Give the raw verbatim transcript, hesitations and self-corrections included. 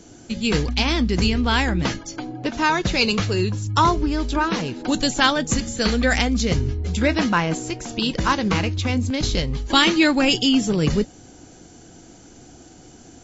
You and the environment. The powertrain includes all-wheel drive with a solid six-cylinder engine driven by a six-speed automatic transmission. Find your way easily with